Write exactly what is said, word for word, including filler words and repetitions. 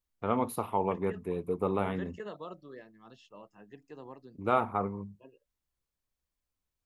كلامك صح والله، وغير كده بجد ده, ده الله وغير يعينك. كده برضو يعني معلش لو أقطع، غير كده برضو انت لا حرب.